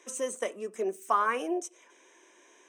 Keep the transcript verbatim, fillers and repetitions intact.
that you can find.